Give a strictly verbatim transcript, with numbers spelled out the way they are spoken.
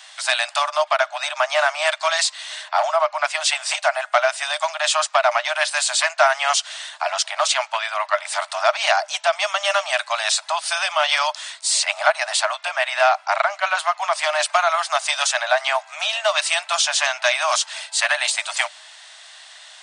del entorno para acudir mañana miércoles a una vacunación sin cita en el Palacio de Congresos para mayores de sesenta años a los que no se han podido localizar todavía. Y también mañana miércoles doce de mayo, en el área de salud de Mérida, arrancan las vacunaciones para los nacidos en el año mil novecientos sesenta y dos. Será la institución